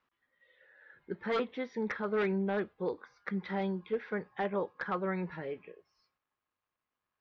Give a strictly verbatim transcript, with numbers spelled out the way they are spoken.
The pages in coloring notebooks contain different adult coloring pages.